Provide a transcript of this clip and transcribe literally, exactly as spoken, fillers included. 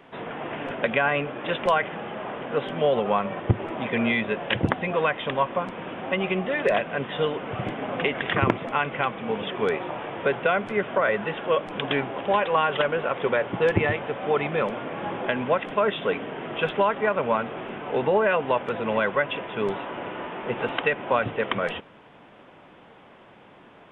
Again, just like the smaller one, you can use it as a single action locker, and you can do that until it becomes uncomfortable to squeeze. But don't be afraid, this will, will do quite large diameters, up to about thirty-eight to forty mil. And watch closely, just like the other one, with all our loppers and all our ratchet tools, it's a step-by-step motion.